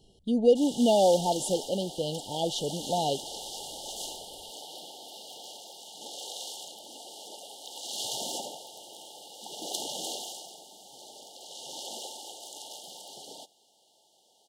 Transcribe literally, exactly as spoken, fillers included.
You wouldn't know how to say anything I shouldn't like.